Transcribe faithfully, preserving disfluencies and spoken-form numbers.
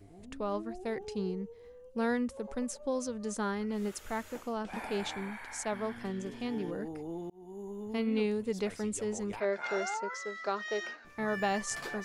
twelve or thirteen, learned the principles of design and its practical application to several kinds of handiwork, and knew the differences and characteristics of Gothic, Arabesque, or